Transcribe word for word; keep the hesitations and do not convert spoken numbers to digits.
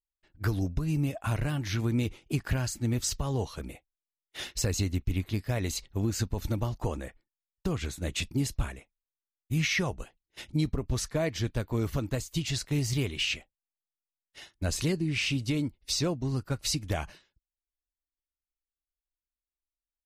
голубыми, оранжевыми и красными всполохами. Соседи перекликались, высыпав на балконы. Тоже, значит, не спали. Еще бы! Не пропускать же такое фантастическое зрелище! На следующий день все было как всегда.